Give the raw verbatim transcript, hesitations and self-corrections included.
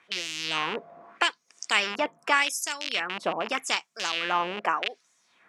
元朗北第一街收養咗一隻流浪狗